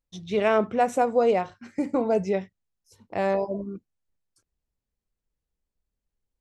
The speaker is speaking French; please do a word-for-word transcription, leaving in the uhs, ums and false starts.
Je dirais un plat savoyard, on va dire. Euh,